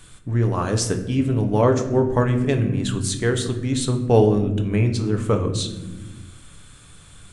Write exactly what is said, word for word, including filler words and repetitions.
realized that even a large war party of enemies would scarcely be so bold in the domains of their foes.